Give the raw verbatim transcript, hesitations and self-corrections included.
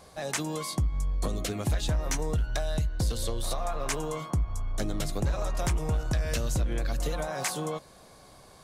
É duas, quando o clima fecha ela muda, ei. Se eu sou o sol, ela lua, ainda mais quando ela tá nua, ei. Ela sabe minha carteira é sua.